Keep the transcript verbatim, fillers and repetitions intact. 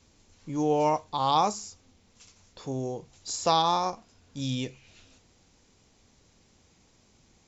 your ass to 撒野